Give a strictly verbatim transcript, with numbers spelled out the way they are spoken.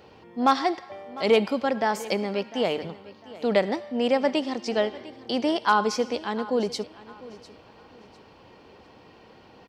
മഹന്ത് രഘുബർ ദാസ് എന്ന വ്യക്തിയായിരുന്നു. തുടർന്ന് നിരവധി ഹർജികൾ ഇതേ ആവശ്യത്തെ അനുകൂലിച്ചു